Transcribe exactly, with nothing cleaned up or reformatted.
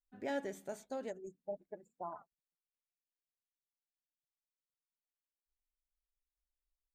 Abbiate sta storia mi sta stressando.